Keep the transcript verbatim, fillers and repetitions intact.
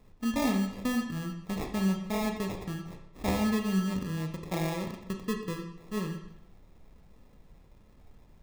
And then, thinking that from a fair distance, sounded in her ears a pair of the cuckoo's three.